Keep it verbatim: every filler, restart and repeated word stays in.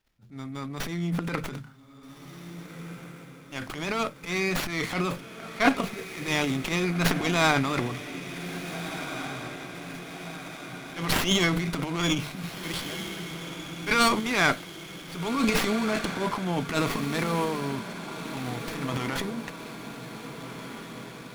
No, no, no sé mi falta de respeto. Ya, el primero es eh, Heart of, Heart of the Alien, que es la secuela a Another World. De por sí yo he visto poco del original. Pero mira, supongo que si uno de estos juegos como plataformero, como cinematográfico,